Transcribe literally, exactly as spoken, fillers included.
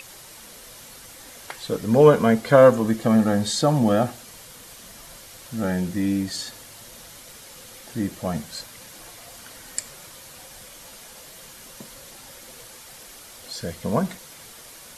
So at the moment my curve will be coming around somewhere around these three points. Second one.